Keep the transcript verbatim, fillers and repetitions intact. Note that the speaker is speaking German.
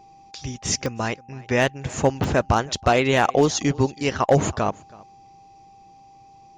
Mitgliedsgemeinden werden vom Verband bei der Ausübung ihrer Aufgaben